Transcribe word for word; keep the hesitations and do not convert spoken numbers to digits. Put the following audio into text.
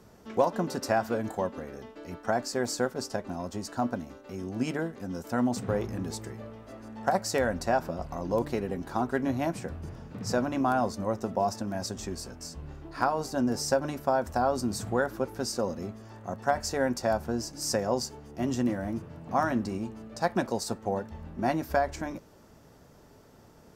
Welcome to Taffa Incorporated, a Praxair Surface Technologies company, a leader in the thermal spray industry. Praxair and Taffa are located in Concord, New Hampshire, seventy miles north of Boston, Massachusetts. Housed in this seventy-five thousand square foot facility are Praxair and Taffa's sales, engineering, R and D, technical support, manufacturing,